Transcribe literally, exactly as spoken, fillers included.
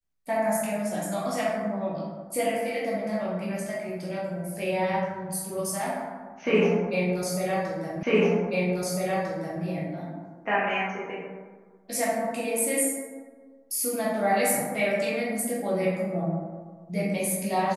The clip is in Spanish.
Tan asquerosas, ¿no? O sea, como se refiere también al vampiro a esta criatura como fea, monstruosa, Sí, como en Nosferatu también, en Nosferatu también, ¿no? también, sí, sí. O sea, como que ese es su naturaleza, pero tienen este poder como de mezclar